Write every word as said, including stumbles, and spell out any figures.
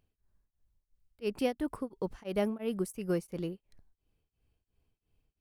তেতিয়াতো খুব ওফাইডাং মাৰি গুচি গৈছিলি